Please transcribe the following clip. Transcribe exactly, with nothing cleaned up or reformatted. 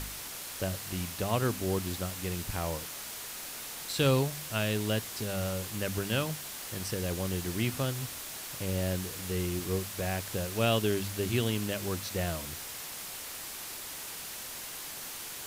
that the daughter board is not getting power. So I let uh, Nebra know and said I wanted a refund, and they wrote back that, well, there's the helium network's down.